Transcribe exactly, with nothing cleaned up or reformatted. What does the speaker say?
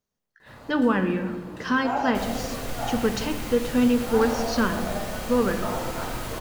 The warrior, Kai pledges to protect the twenty-fourth sun, Roran.